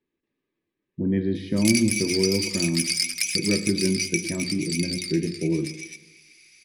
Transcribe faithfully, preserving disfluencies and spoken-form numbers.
When it is shown with the royal crown, it represents the County Administrative Board.